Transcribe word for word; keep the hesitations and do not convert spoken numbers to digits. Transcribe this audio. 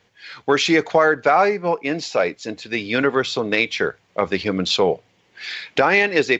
where she acquired valuable insights into the universal nature of the human soul. Diane is a